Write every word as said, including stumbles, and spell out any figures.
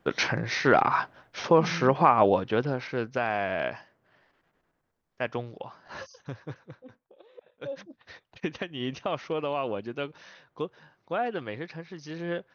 的城市啊，说实话，我觉得是在在中国。对，但你一定要说的话，我觉得国国外的美食城市其实